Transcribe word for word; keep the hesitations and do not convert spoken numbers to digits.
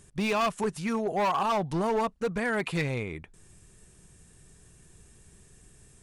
Be off with you or I'll blow up the barricade!